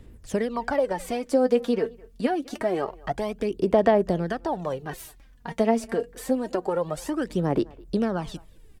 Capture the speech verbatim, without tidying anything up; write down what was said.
それも彼が成長できる良い機会を与えていただいたのだと思います。新しく住むところもすぐ決まり、今は引っ